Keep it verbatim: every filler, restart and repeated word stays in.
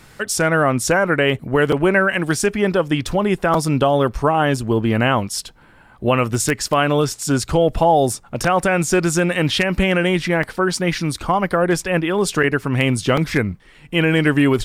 Arts Center on Saturday, where the winner and recipient of the twenty thousand dollars prize will be announced. One of the six finalists is Cole Pauls, a Tahltan citizen and Champaign-Anajiac First Nations comic artist and illustrator from Haines Junction. In an interview with